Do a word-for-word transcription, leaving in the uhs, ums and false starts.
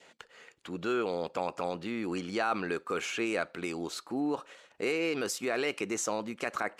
Tous deux ont entendu William le cocher appeler au secours, et M. Halleck est descendu quatre à quatre.